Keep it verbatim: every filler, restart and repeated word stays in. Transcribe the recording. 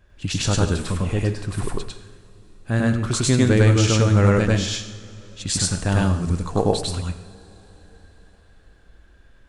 He shuddered from head to foot, and Christian Weber showing her a bench, she sat down with the corpse like